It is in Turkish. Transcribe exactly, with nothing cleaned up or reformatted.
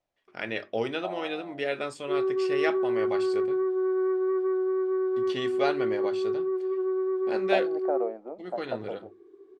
Hani, oynadım, oynadım, bir yerden sonra artık şey yapmamaya başladı. Bir keyif vermemeye başladı. Ben de Sen ne kadar oynadın? komik Sen kaç saat oyunları oyna